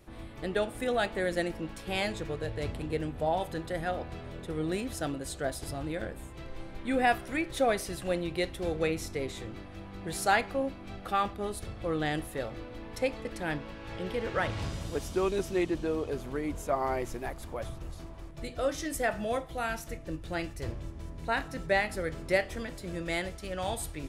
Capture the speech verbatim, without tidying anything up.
and don't feel like there is anything tangible that they can get involved in to help to relieve some of the stresses on the earth. You have three choices when you get to a waste station: recycle, compost, or landfill. Take the time and get it right. What students need to do is read signs and ask questions. The oceans have more plastic than plankton. Plastic bags are a detriment to humanity and all species.